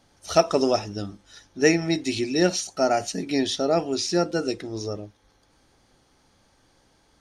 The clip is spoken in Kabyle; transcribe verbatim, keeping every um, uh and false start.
Txaqeḍ weḥd-m, daymi i d-gliɣ s tqerɛet-agi n ccrab usiɣ-d ad kem-ẓreɣ.